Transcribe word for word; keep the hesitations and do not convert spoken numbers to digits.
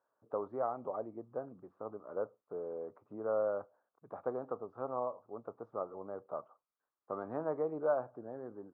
التوزيع عنده عالي جدًا، بيستخدم آلات آه، كتيرة بتحتاج إن أنت تظهرها وأنت بتسمع الأغنية بتاعته، فمن هنا جالي بقى اهتمامي بال